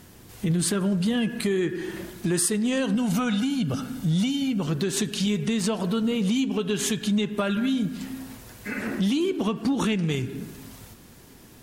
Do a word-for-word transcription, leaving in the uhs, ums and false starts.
Et nous savons bien que le Seigneur nous veut libres, libres de ce qui est désordonné, libres de ce qui n'est pas lui, libres pour aimer.